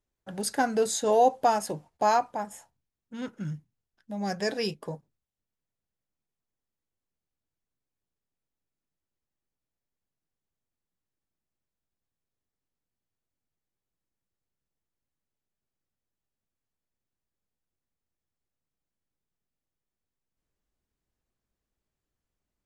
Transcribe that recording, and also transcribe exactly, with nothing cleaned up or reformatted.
buscando sopas o papas. Mm, mm, lo más de rico.